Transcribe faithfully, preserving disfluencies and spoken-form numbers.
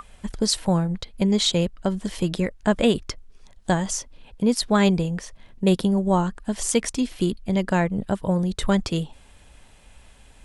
path was formed in the shape of the figure of eight, thus, in its windings, making a walk of sixty feet in a garden of only twenty.